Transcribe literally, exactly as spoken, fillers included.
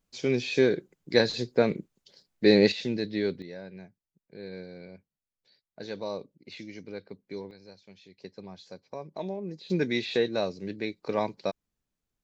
Resmin işi gerçekten benim eşim de diyordu yani. Eee, acaba işi gücü bırakıp bir organizasyon şirketi mi açsak falan. Ama onun için de bir şey lazım. Bir background lazım.